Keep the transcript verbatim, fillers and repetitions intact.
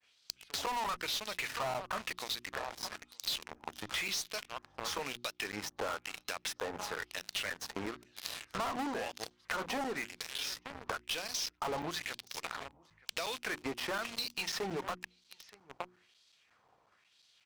Sono una persona che fa tante cose diverse. Sono un musicista, sono il batterista di Dub Spencer and Transfield, ma mi muovo tra generi diversi, da jazz alla musica popolare. Da oltre dieci anni insegno batteria.